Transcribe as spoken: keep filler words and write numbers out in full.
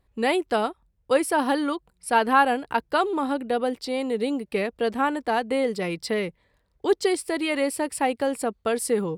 नहि तँ ओहिसँ हल्लुक, साधारण आ कम महग डबल चेन रिंग के प्रधानता देल जाइत छै, उच्च स्तरीय रेसक साइकिलसब पर सेहो।